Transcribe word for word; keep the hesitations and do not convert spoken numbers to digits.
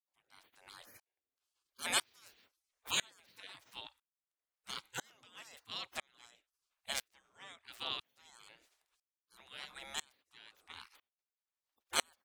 That's the knife. And this is very insightful. That unbelief ultimately is the root of all sin, and why we miss God's path. And it's